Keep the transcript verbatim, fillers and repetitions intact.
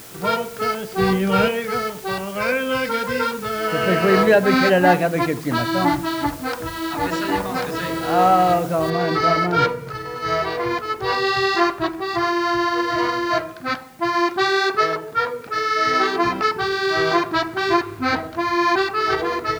Ça fait jouer mieux avec quelle là qu'avec les petits matins. Ah, mais ça dépend ce que c'est. Ah, quand même, quand même.